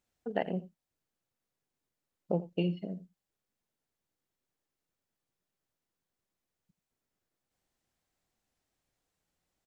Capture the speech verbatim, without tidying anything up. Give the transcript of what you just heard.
ولا ايه؟ اوكي.